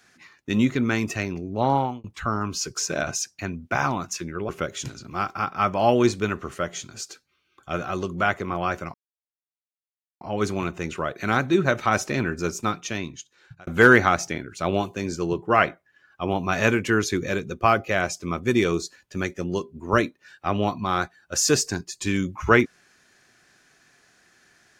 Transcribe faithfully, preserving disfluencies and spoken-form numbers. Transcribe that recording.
then you can maintain long-term success and balance in your life. Perfectionism. I, I, I've always been a perfectionist. I, I look back in my life and I always wanted things right. And I do have high standards. That's not changed. I have very high standards. I want things to look right. I want my editors who edit the podcast and my videos to make them look great. I want my assistant to do great.